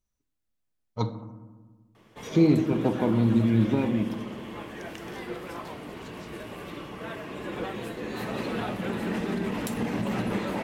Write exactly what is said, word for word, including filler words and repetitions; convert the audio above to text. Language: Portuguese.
Ok. Sim, de certa forma indemnizar-me.